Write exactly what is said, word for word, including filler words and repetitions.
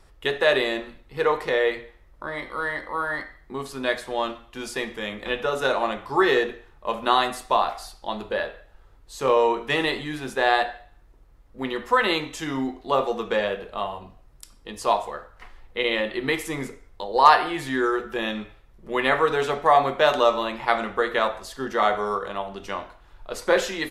get that in, hit OK, move to the next one, do the same thing, and it does that on a grid of nine spots on the bed. So then it uses that when you're printing to level the bed um, in software. And it makes things a lot easier than whenever there's a problem with bed leveling, having to break out the screwdriver and all the junk. Especially if